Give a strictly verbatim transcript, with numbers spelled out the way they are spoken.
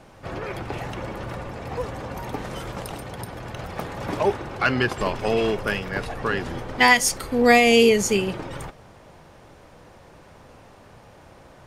Oh, I missed the whole thing. That's crazy. That's crazy.